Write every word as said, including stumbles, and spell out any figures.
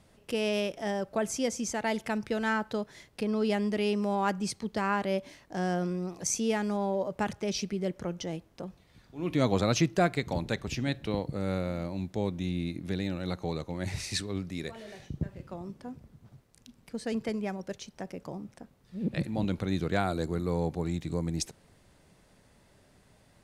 che eh, qualsiasi sarà il campionato che noi andremo a disputare ehm, siano partecipi del progetto. Un'ultima cosa, la città che conta, ecco ci metto eh, un po' di veleno nella coda come si suol dire. Qual è la città che conta? Cosa intendiamo per città che conta? È il mondo imprenditoriale, quello politico, amministrativo.